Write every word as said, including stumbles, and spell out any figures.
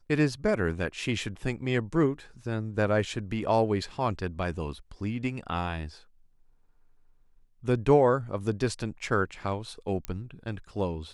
It is better that she should think me a brute than that I should be always haunted by those pleading eyes. The door of the distant church house opened and closed.